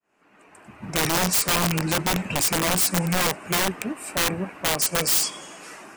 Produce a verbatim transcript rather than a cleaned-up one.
The rules on eligible receivers only apply to forward passes.